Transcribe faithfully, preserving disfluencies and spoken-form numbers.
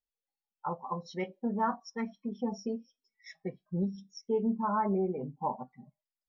Auch aus wettbewerbsrechtlicher Sicht spricht nichts gegen Parallelimporte.